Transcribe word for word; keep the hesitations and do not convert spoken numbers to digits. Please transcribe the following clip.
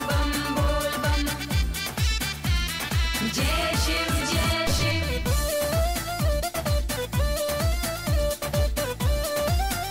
बम बोल बम, जय शिव जय शिव।